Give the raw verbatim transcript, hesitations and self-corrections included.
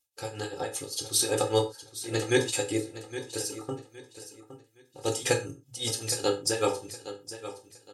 keinen Einfluss. Du musst dir einfach nur ihnen die Möglichkeit geben, dass sie ihre, aber die können, die tun es dann selber, tun es dann selber, tun es dann